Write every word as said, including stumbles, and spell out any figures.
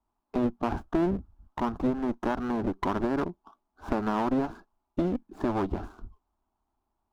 El pastel contiene carne de cordero, zanahorias y cebollas.